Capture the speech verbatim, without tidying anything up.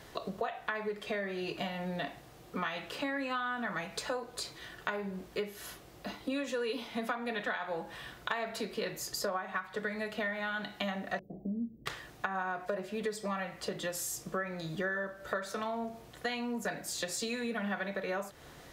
what I would carry in my carry-on or my tote. I if usually if I'm gonna travel, I have two kids, so I have to bring a carry-on and a uh, but if you just wanted to just bring your personal things and it's just you, you don't have anybody else,